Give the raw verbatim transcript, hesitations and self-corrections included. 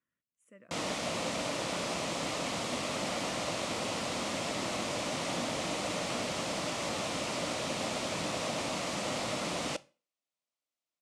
said